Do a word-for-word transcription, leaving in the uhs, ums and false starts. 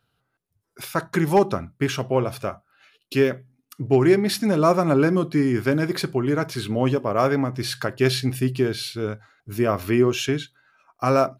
θα κρυβόταν πίσω από όλα αυτά. Και μπορεί εμείς στην Ελλάδα να λέμε ότι δεν έδειξε πολύ ρατσισμό, για παράδειγμα τις κακές συνθήκες διαβίωσης, αλλά